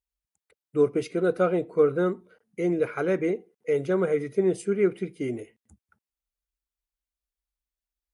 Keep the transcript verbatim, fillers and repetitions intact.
Dorpêçkirina taxên Kurdan ên li Helebê encama hevdîtinên Sûriye û Tirkiyeyê ne.